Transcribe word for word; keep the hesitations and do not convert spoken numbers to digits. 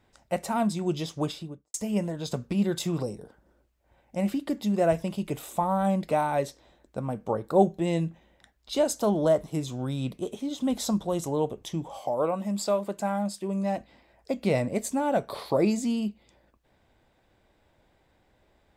At times, you would just wish he would stay in there just a beat or two later. And if he could do that, I think he could find guys that might break open just to let his read. He just makes some plays a little bit too hard on himself at times doing that. Again, it's not a crazy